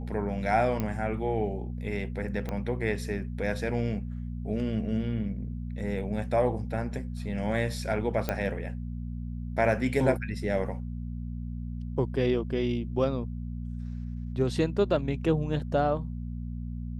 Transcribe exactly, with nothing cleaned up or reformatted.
prolongado, no es algo eh, pues de pronto que se puede hacer un, un, un, eh, un estado constante, sino es algo pasajero ya. Para ti, ¿qué es la O- felicidad, bro? ok, ok. Bueno, yo siento también que es un estado,